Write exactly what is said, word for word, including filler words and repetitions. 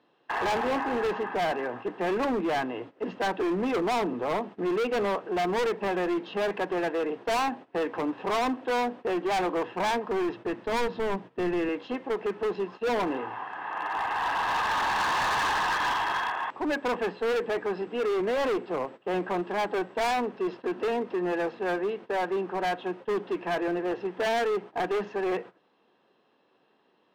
L'ambiente universitario, che per lunghi anni è stato il mio mondo, mi legano l'amore per la ricerca della verità, per il confronto, per il dialogo franco e rispettoso, delle reciproche posizioni. Come professore, per così dire, emerito, che ha incontrato tanti studenti nella sua vita, vi incoraggio tutti, cari universitari, ad essere